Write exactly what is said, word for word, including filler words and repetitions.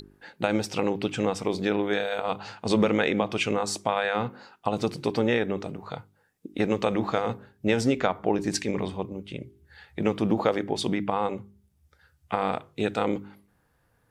Dajme stranou to, čo nás rozdeľuje a, a zoberme iba to, čo nás spája, ale toto, toto nie je jednota ducha. Jednota ducha nevzniká politickým rozhodnutím. Jednotu ducha vypôsobí Pán. A je tam